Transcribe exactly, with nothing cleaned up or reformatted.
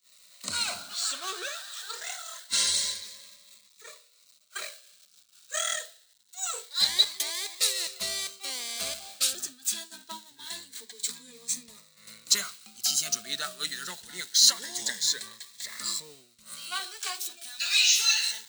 什么？你怎么才能把我妈应付过去贿赂是吗？这样，你提前准备一段俄语的绕口令，上来就展示，然后。妈，你干什么？